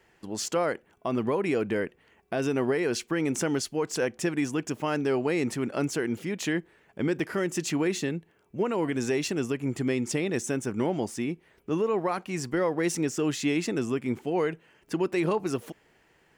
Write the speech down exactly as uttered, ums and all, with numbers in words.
We'll start on the rodeo dirt. As an array of spring and summer sports activities look to find their way into an uncertain future, amid the current situation, one organization is looking to maintain a sense of normalcy. The Little Rockies Barrel Racing Association is looking forward to what they hope is a full